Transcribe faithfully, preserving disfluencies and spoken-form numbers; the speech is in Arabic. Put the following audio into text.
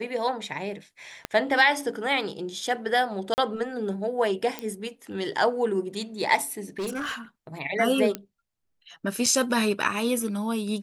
بيبي هو مش عارف. فانت بقى عايز تقنعني ان الشاب ده مطالب منه ان هو يجهز بيت من الاول وجديد، يأسس بيت؟ صح. طب هيعملها ايوه. ازاي؟ مفيش شاب هيبقى عايز ان هو يجي